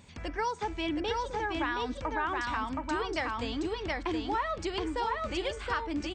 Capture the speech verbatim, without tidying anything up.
The girls have been the making girls have their been rounds around, around town, around doing their thing, doing their thing, and while doing and so, while they doing just so, happened to